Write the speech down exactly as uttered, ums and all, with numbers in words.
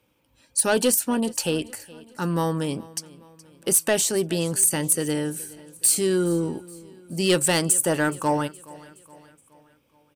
So I just want to take a moment, especially being sensitive to the events that are going on.